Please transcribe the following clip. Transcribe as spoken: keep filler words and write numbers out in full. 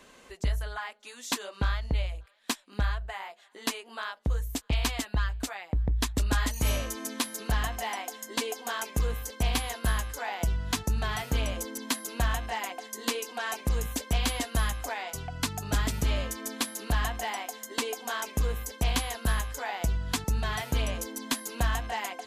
Just like you should my neck, my back, lick my pussy and my crack. My neck, my back, lick my pussy and my crack. My neck, my back, lick my pussy and my crack. My neck, my back, lick my pussy and my crack. My neck, my back,